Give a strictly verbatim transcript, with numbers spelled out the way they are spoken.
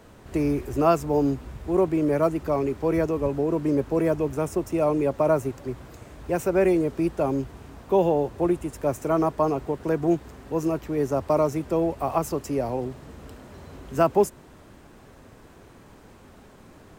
Tí s názvom Urobíme radikálny poriadok alebo urobíme poriadok za sociálmi a parazitmi. Ja sa verejne pýtam, koho politická strana pána Kotlebu označuje za parazitov a asociálov. Za post-